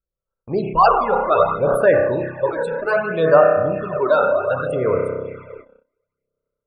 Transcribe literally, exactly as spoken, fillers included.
మీ party యొక్క వెబ్సైట్కు ఒక చిత్రాన్ని లేదా లింకును కూడా జత చేయవచ్చు.